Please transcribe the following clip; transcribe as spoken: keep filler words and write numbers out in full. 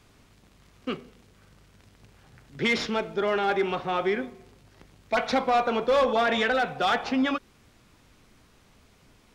భీష్మద్రోణాది మహావీరు పక్షపాతముతో వారి ఎడల దాక్షిణ్యము